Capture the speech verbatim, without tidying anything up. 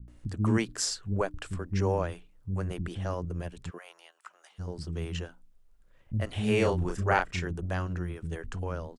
The Greeks wept for joy when they beheld the Mediterranean from the hills of Asia, and hailed with rapture the boundary of their toils.